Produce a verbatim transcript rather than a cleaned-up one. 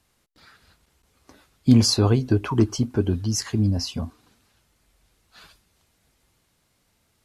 Il se rit de tous les types de discrimination.